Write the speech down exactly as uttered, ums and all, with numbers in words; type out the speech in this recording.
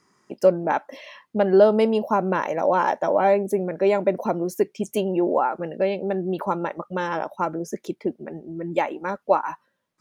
จนแบบมันเริ่มไม่มีความหมายแล้วอะแต่ว่าจริงๆมันก็ยังเป็นความรู้สึกที่จริงอยู่อะมันก็ยังมันมีความหมายมากๆอะความรู้สึกคิดถึงมันมันใหญ่มากกว่า